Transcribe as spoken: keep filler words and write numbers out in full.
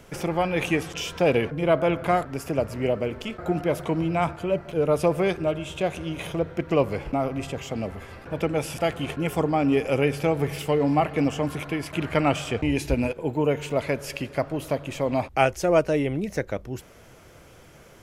Rejestrowanych jest cztery. Mirabelka, destylat z mirabelki, kumpia z komina, chleb razowy na liściach i chleb pytlowy na liściach chrzanowych. Natomiast takich nieformalnie rejestrowych swoją markę noszących to jest kilkanaście. Jest ten ogórek szlachecki, kapusta kiszona. A cała tajemnica kapusty